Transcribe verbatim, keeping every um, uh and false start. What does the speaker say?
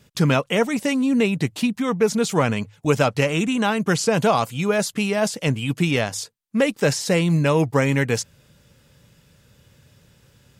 to mail everything you need to keep your business running with up to eighty-nine percent off U S P S and U P S. Make the same no-brainer decision.